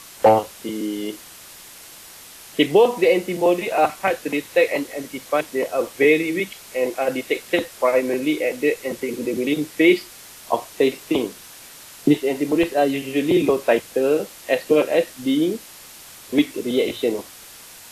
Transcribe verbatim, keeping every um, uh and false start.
See, see, both the antibodies are hard to detect and identify. They are very weak and are detected primarily at the anticoagulation phase of testing. These antibodies are usually low titer as well as being weak reaction.